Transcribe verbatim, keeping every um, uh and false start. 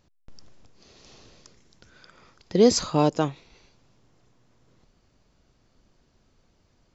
трес хата